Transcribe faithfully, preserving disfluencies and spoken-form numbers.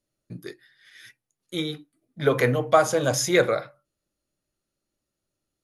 Y lo que no pasa en la sierra.